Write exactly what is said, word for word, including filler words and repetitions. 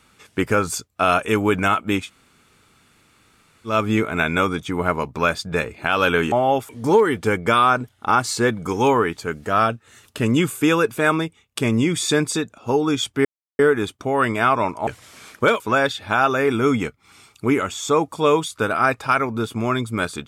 because uh, it would not be. Love you, and I know that you will have a blessed day. Hallelujah. All glory to God. I said glory to God. Can you feel it, family? Can you sense it? Holy Spirit is pouring out on all well flesh. Hallelujah. We are so close that I titled this morning's message,